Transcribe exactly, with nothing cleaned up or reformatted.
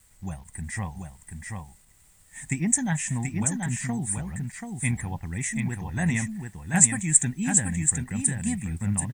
Well Control. Well Control. The International, the International Well Control Forum, in cooperation in with Oilenium, has produced an e-learning program to give you the knowledge.